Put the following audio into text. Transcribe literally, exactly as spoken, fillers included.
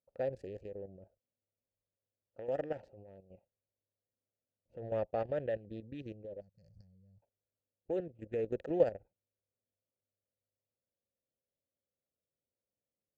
keren sih isi rumah. Keluarlah semuanya. Semua paman dan bibi hingga kakek saya pun juga ikut keluar.